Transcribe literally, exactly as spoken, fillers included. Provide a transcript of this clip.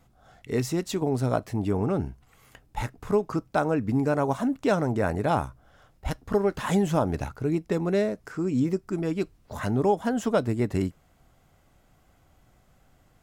에스에이치공사 같은 경우는 백 퍼센트 그 땅을 민간하고 함께하는 게 아니라 백 퍼센트를 다 인수합니다. 그렇기 때문에 그 이득 금액이 관으로 환수가 되게 돼 있